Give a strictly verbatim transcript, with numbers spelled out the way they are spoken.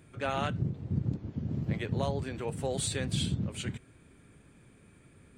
guard and get lulled into a false sense of security.